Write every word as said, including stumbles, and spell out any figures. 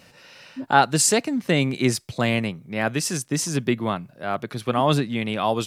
Uh, the second thing is planning. Now, this is this is a big one uh, because when I was at uni, I was